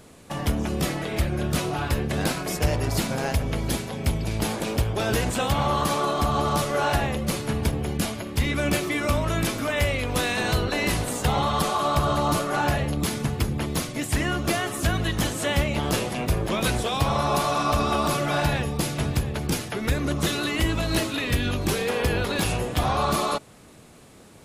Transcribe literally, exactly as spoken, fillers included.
I'm satisfied. Well, it's all right, even if you're old and gray. Well, it's all right, you still got something to say. Well, it's all right, remember to live and live, live. Well, it's all